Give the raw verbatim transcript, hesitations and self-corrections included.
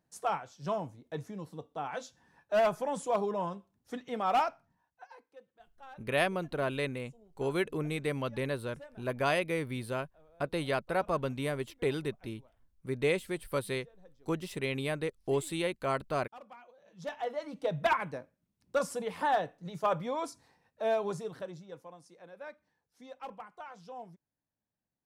ستة عشر جانفي ألفين وثلاثة عشر فرانسوا هولاند في الإمارات ਗ੍ਰਹਿ ਮੰਤਰਾਲੇ ਨੇ ਕੋਵਿਡ ਉੱਨੀ ਦੇ ਮੱਦੇਨਜ਼ਰ ਲਗਾਏ ਗਏ ਵੀਜ਼ਾ ਅਤੇ ਯਾਤਰਾ ਪਾਬੰਦੀਆਂ ਵਿੱਚ ਢਿੱਲ ਦਿੱਤੀ। ਵਿਦੇਸ਼ ਵਿੱਚ ਫਸੇ ਕੁਝ ਸ਼੍ਰੇਣੀਆਂ ਦੇ ਓ ਸੀ ਆਈ ਕਾਰਡ ਧਾਰਕ جاء ذلك بعد تصريحات لفابيوس وزير الخارجية الفرنسي آنذاك في أربعة عشر جانفي